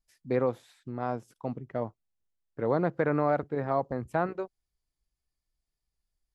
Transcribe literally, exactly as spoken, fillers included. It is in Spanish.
veros más complicado. Pero bueno, espero no haberte dejado pensando.